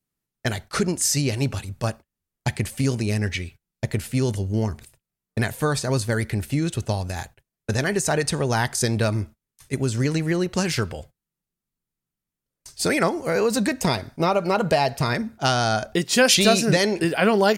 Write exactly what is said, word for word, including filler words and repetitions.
And I couldn't see anybody, but I could feel the energy. I could feel the warmth. And at first I was very confused with all that. But then I decided to relax, and um, it was really, really pleasurable. So, you know, it was a good time, not a not a bad time. Uh, it just she doesn't. Then, I don't like